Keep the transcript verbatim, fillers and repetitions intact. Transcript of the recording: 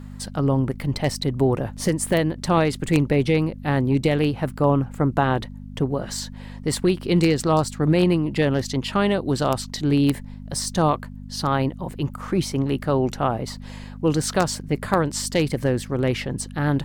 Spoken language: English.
along the contested border. Since then, ties between Beijing and New Delhi have gone from bad to worse. This week, India's last remaining journalist in China was asked to leave, a stark sign of increasingly cold ties. We'll discuss the current state of those relations and